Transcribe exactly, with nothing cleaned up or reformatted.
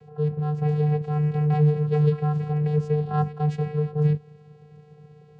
कोई ना चाहिए काम करना, ये काम करने से आपका शुक्र